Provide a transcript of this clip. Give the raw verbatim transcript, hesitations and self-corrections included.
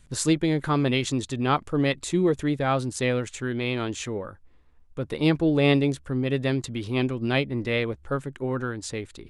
The sleeping accommodations did not permit two or three thousand sailors to remain on shore, but the ample landings permitted them to be handled night and day with perfect order and safety.